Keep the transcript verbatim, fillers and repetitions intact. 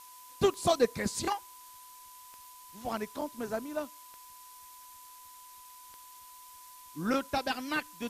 toutes sortes de questions. Vous vous rendez compte, mes amis, là? Le tabernacle de